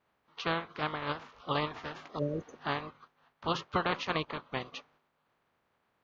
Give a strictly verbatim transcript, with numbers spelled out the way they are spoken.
Picture cameras, lenses, lights and post-production equipment.